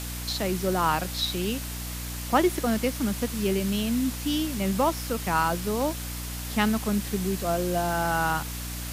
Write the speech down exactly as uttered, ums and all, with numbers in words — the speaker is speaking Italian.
a isolarci, quali secondo te sono stati gli elementi, nel vostro caso, che hanno contribuito al